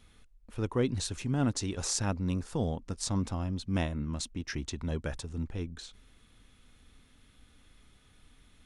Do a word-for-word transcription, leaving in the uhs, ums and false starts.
For the greatness of humanity, a saddening thought that sometimes men must be treated no better than pigs.